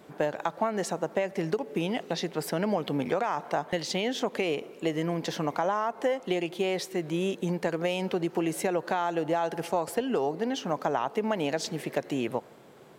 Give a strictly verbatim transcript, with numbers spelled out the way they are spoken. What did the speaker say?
Per, a quando è stato aperto il drop-in la situazione è molto migliorata, nel senso che le denunce sono calate, le richieste di intervento di polizia locale o di altre forze dell'ordine sono calate in maniera significativa.